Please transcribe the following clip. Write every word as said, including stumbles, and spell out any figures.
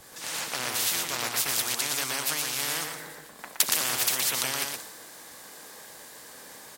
We do them every year after it's American.